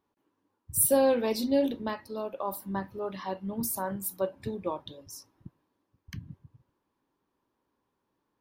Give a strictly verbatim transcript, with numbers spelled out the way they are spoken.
Sir Reginald MacLeod of MacLeod had no sons but two daughters.